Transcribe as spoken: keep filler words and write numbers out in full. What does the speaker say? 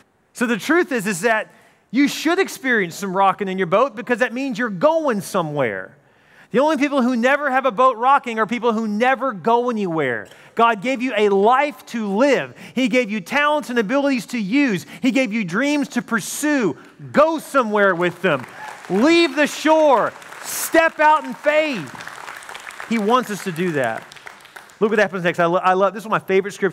So the truth is, is that you should experience some rocking in your boat because that means you're going somewhere. The only people who never have a boat rocking are people who never go anywhere. God gave you a life to live. He gave you talents and abilities to use. He gave you dreams to pursue. Go somewhere with them. Leave the shore. Step out in faith. He wants us to do that. Look what happens next. I, lo- I love, this is one of my favorite scriptures